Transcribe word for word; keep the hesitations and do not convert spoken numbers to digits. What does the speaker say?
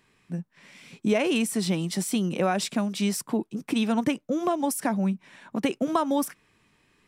E é isso, gente. Assim, eu acho que é um disco incrível. Não tem uma música ruim. Não tem uma música